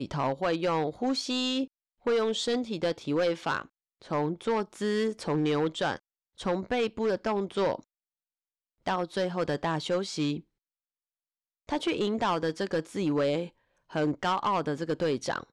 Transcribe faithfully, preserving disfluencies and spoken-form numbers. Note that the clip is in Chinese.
里头会用呼吸，会用身体的体位法，从坐姿，从扭转，从背部的动作，到最后的大休息。他去引导的这个自以为很高傲的这个队长，